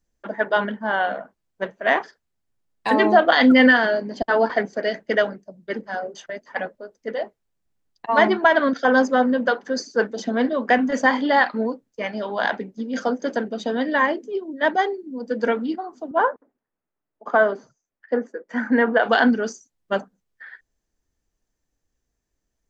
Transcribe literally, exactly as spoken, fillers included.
بحب أعملها بالفراخ. بنبدأ اه. بقى إننا نشوح الفراخ كده ونتبلها وشوية حركات كده. اه. وبعدين بعد ما نخلص بقى بنبدأ بصوص البشاميل، وبجد سهلة موت يعني. هو بتجيبي خلطة البشاميل عادي ولبن وتضربيهم في بعض وخلاص، خلصت. نبدأ بقى نرص بس.